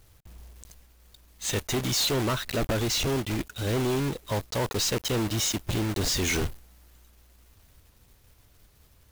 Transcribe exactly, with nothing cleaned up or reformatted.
Cette édition marque l'apparition du reining en tant que septième discipline de ces Jeux.